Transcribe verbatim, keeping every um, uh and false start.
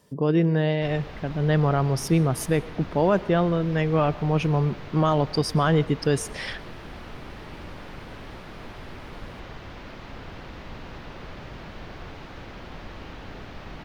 godine kada ne moramo svima sve kupovati, jel, nego ako možemo malo to smanjiti, to jest